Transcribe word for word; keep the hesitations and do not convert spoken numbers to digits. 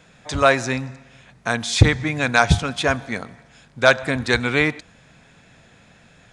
Utilizing and shaping a national champion that can generate